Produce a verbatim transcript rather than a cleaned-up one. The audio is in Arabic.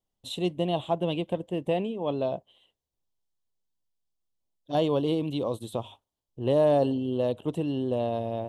اشتري الدنيا لحد ما اجيب كارت تاني ولا؟ ايوه، الاي ام دي قصدي، صح. اللي هي الكروت